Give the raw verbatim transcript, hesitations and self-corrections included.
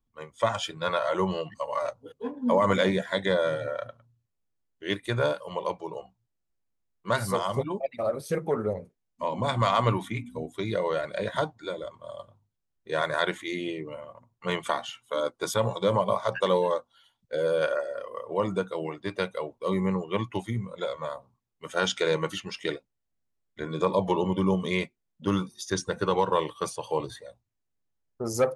ما ينفعش ان انا الومهم او او اعمل اي حاجه غير كده. هم الاب والام مهما بالظبط، هم عملوا، الخير كله. اه مهما عملوا فيك او فيا او يعني اي حد، لا لا ما يعني عارف ايه، ما, ما ينفعش. فالتسامح ده معناه حتى لو آه والدك او والدتك او قوي منهم غلطوا فيه، لا ما ما فيهاش كلام، ما فيش مشكله. لان ده الاب والام دول لهم ايه، دول استثناء كده بره القصه خالص يعني. بالظبط.